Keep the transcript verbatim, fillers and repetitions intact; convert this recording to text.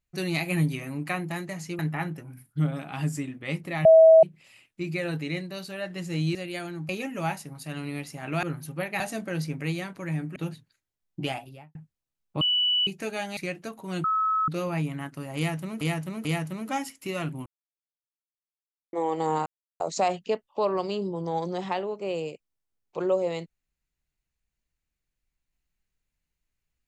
oportunidad que nos lleven un cantante así, cantante, a Silvestre, a- y que lo tiren dos horas de seguido, sería bueno. Ellos lo hacen, o sea, en la universidad lo hacen, súper que hacen, pero siempre llevan, por ejemplo, dos de allá. O he visto que han hecho conciertos con el todo vallenato de allá, tú nunca, allá, tú nunca, allá, tú nunca has asistido a alguno. No, nada. O sea, es que por lo mismo, no, no es algo que por los eventos